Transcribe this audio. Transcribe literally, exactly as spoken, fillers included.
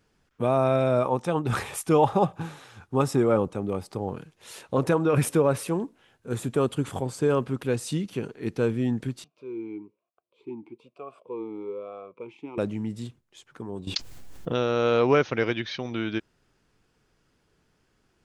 Bah, en termes de restaurant, moi c'est ouais, en termes de restaurant. Ouais. En termes de restauration, euh, c'était un truc français un peu classique et t'avais une petite, euh, tu sais, une petite offre euh, à pas cher là du midi. Je sais plus comment on dit. Euh, ouais, enfin les réductions de, des